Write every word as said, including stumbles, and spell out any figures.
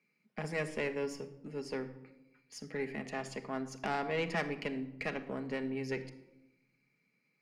I was gonna say those those are some pretty fantastic ones. Um, anytime we can kind of blend in music